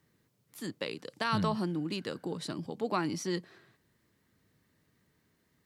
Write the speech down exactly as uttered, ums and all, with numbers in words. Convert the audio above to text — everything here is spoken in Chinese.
自卑的，大家都很努力的过生活，嗯、不管你是